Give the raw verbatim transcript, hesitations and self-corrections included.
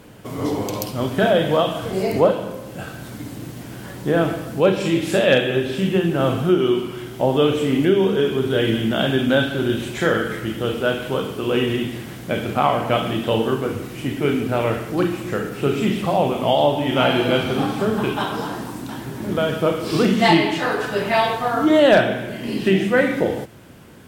Okay, well, what? Yeah, what she said is she didn't know who, although she knew it was a United Methodist Church because that's what the lady at the power company told her, but she couldn't tell her which church. So she's called in all the United Methodist churches. And I thought, at least that she, a church would help her? Yeah, she's grateful.